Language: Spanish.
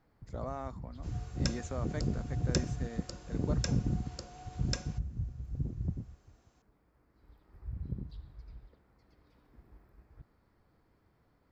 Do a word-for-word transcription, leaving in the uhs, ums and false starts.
trabajo, ¿no? Y eso afecta, afecta, dice, el cuerpo.